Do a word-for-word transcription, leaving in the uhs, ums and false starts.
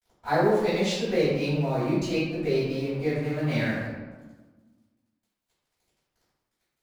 I will finish the baking while you take the baby and give him an airing.